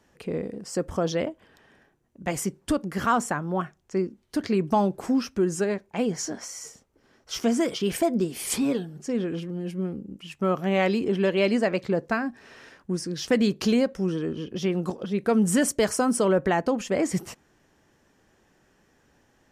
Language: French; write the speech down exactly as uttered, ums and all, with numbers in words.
que ce projet, ben c'est tout grâce à moi. T'sais, tous les bons coups, je peux dire, hey, ça, je faisais, j'ai fait des films, tu sais, je, je, je, je me réalise, je le réalise avec le temps, où je fais des clips où je, j'ai, une, j'ai comme dix personnes sur le plateau, puis je fais, hey, c'est